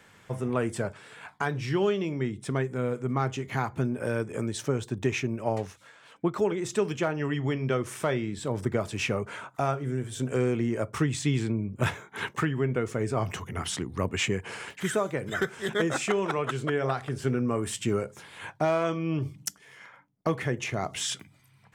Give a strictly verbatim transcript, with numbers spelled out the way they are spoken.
rather than later. And joining me to make the, the magic happen uh, in this first edition of, we're calling it, it's still the January window phase of the Gutter Show, uh, even if it's an early uh, pre-season, pre-window phase. Oh, I'm talking absolute rubbish here. Should we start again? No. It's Sean Rogers, Neil Atkinson and Mo Stewart. Um, okay, chaps.